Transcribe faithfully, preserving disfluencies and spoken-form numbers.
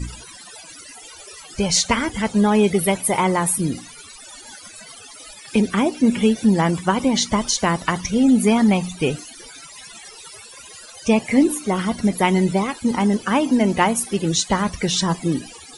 Der Staat hat neue Gesetze erlassen. Im alten Griechenland war der Stadtstaat Athen sehr mächtig. Der Künstler hat mit seinen Werken einen eigenen geistigen Staat geschaffen.